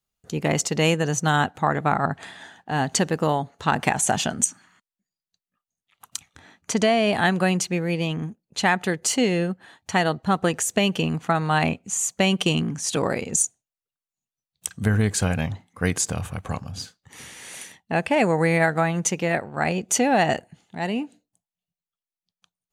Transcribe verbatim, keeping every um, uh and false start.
to you guys today that is not part of our uh, typical podcast sessions. Today, I'm going to be reading chapter two, titled Public Spanking, from my Spanking Stories. Very exciting. Great stuff, I promise. Okay, well, we are going to get right to it. Ready?